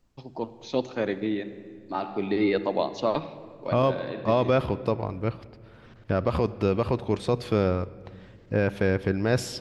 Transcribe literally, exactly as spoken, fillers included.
تاخد كورسات خارجية مع الكلية طبعا، صح؟ ولا اه ايه اه الدنيا؟ باخد طبعا باخد يعني باخد باخد كورسات في آه، في في الماس